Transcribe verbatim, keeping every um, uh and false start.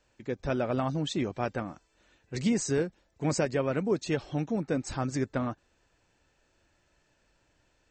一个他那个朗通西有巴当，日是公司家瓦人不去香港等参这个当。